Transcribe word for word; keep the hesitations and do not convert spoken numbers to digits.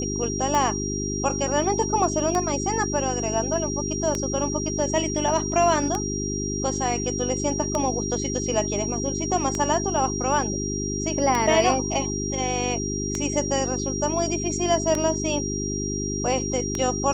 dificulta la, porque realmente es como hacer una maicena, pero agregándole un poquito de azúcar, un poquito de sal y tú la vas probando, cosa de que tú le sientas como gustosito, si la quieres más dulcita, más salada, tú la vas probando. Sí, Claro, pero es, este, si se te resulta muy difícil hacerlo así, pues este, yo por